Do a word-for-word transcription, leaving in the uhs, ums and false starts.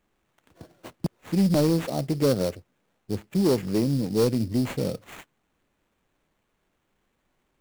Three males are together, with two of them wearing blue shirts.